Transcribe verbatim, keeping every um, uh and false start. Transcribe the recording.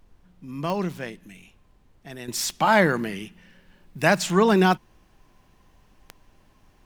motivate me and inspire me, that's really not